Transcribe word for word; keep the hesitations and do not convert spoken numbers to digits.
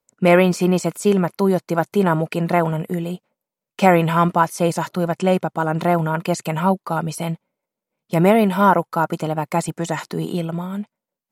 Maryn siniset silmät tuijottivat tinamukin reunan yli. Carryn hampaat seisahtuivat leipäpalan reunaan kesken haukkaamisen, ja Maryn haarukkaa pitelevä käsi pysähtyi ilmaan.